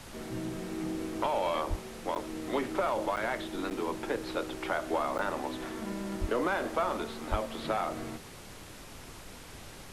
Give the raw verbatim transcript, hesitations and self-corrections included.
Oh, uh, well, we fell by accident into a pit set to trap wild animals. Your man found us and helped us out.